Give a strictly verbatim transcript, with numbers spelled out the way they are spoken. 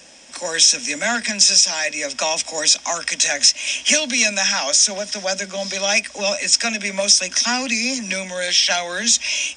course, of the American Society of Golf Course Architects. He'll be in the house. So what the weather going to be like? Well, it's going to be mostly cloudy, numerous showers